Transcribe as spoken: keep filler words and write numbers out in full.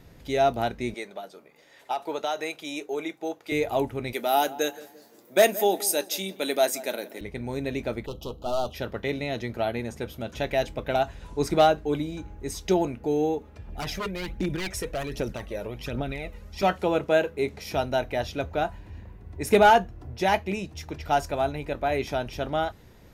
किया भारतीय गेंदबाजों ने। आपको बता दें कि ओली पोप के आउट होने के बाद बेन फोक्स अच्छी बल्लेबाजी कर रहे थे, लेकिन मोइन अली का विकेट चौका अक्षर पटेल ने, अजिंक्य रहाणे ने स्लिप्स में अच्छा कैच पकड़ा। उसके बाद ओली स्टोन को अश्विन ने टी ब्रेक से पहले चलता किया। रोहित शर्मा ने शॉर्ट कवर पर एक शानदार कैच लपका। इसके बाद जैक लीच कुछ खास कमाल नहीं कर पाए। ईशांत शर्मा